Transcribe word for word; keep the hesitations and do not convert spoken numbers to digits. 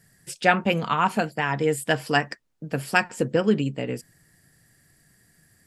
Jumping off of that is the flex, the flexibility that is